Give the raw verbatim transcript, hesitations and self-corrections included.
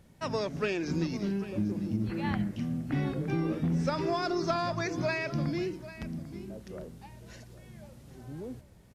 A friend is needed. You got it. Someone who's always glad for me. That's right.